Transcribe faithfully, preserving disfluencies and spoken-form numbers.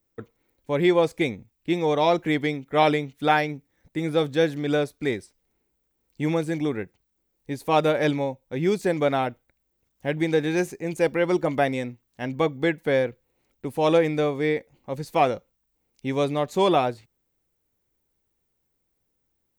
For he was king, king over all creeping, crawling, flying things of Judge Miller's place, humans included. His father, Elmo, a huge Saint Bernard, had been the judge's inseparable companion, and Buck bid fair to follow in the way of his father. He was not so large.